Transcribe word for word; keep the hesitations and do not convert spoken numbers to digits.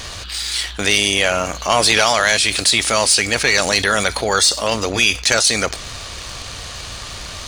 The uh, Aussie dollar, as you can see, fell significantly during the course of the week, testing the